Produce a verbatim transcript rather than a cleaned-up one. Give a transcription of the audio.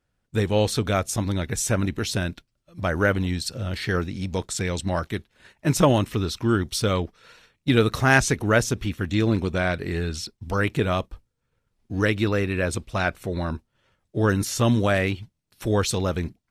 They've also got something like a seventy percent by revenues uh, share of the ebook sales market, and so on for this group. So, you know, the classic recipe for dealing with that is break it up, regulate it as a platform, or in some way force a level,